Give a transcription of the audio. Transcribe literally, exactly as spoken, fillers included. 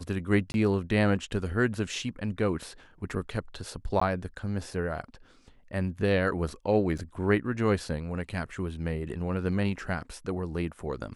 did a great deal of damage to the herds of sheep and goats, which were kept to supply the commissariat. And there was always great rejoicing when a capture was made in one of the many traps that were laid for them.